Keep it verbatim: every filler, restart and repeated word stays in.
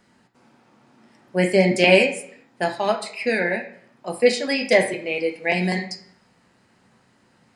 Within days, the haute cour officially designated Raymond